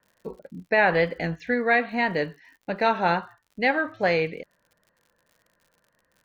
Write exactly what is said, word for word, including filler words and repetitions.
batted and threw right-handed, McGaha never played